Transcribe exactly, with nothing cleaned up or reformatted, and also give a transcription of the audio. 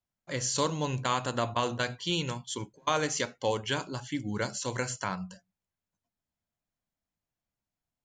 È sormontata da baldacchino sul quale si appoggia la figura sovrastante.